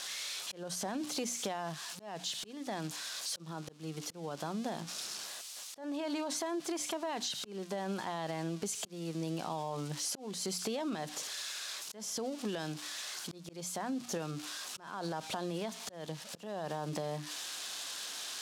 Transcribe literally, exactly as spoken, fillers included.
heliocentriska världsbilden som hade blivit rådande. Den heliocentriska världsbilden är en beskrivning av solsystemet där solen ligger i centrum med alla planeter rörande